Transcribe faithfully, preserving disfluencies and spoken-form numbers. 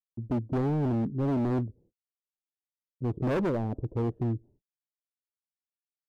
began and really made this mobile application